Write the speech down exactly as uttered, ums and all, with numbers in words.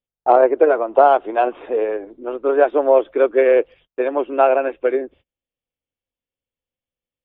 A ver, ¿qué te voy a contar? Al final, eh, nosotros ya somos, creo que tenemos una gran experiencia